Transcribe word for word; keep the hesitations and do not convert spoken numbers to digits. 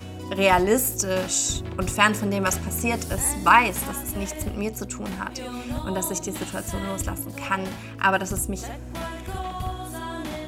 realistisch und fern von dem, was passiert ist, weiß, dass es nichts mit mir zu tun hat und dass ich die Situation loslassen kann, aber dass es mich